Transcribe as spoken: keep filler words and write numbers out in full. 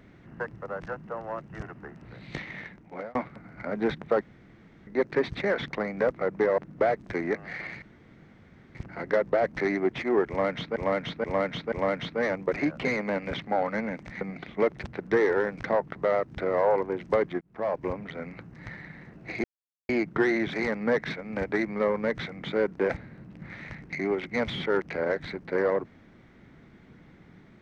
sick, but I just don't want you to be sick. Well, I just, if I get this chest cleaned up, I'd be all back to you. I got back to you, but you were at lunch, then, lunch, then, lunch, then, lunch then. But he yeah. came in this morning and, and looked at the deer and talked about uh, all of his budget problems. And he, he agrees, he and Nixon, that even though Nixon said uh, he was against surtax, that they ought to